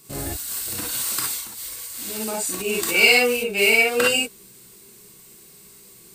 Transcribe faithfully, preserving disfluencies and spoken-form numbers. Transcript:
You must be very, very